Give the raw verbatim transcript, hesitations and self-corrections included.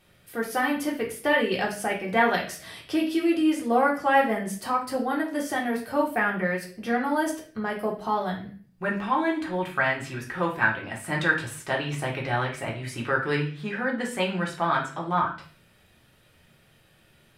For scientific study of psychedelics, K Q E D's Laura Clivens talked to one of the center's co-founders, journalist Michael Pollan. When Pollan told friends he was co-founding a center to study psychedelics at U C Berkeley, he heard the same response a lot.